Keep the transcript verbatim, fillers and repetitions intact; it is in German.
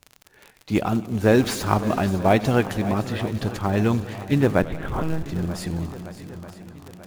Die Anden selbst haben eine weitere klimatische Unterteilung in der vertikalen Dimension.